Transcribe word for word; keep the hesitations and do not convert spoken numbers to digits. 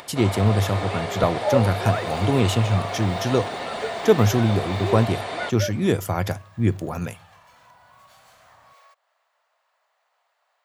系列节目的小伙伴知道我正在看王东岳先生的《知鱼之乐》，这本书里有一个观点，就是越发展越不完美。